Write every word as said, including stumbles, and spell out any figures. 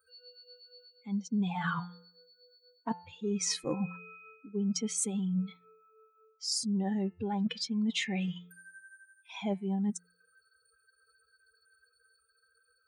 And now, a peaceful winter scene, snow blanketing the tree, heavy on its